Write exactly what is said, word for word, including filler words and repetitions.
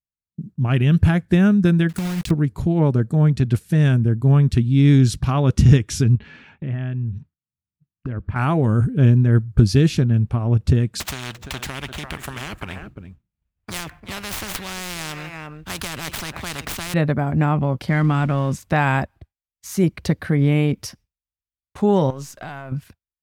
might impact them, then they're going to recoil, they're going to defend, they're going to use politics and and their power and their position in politics to, to, to try to keep it from happening. happening. Yeah, yeah, this is why um, I get actually quite excited about novel care models that seek to create pools of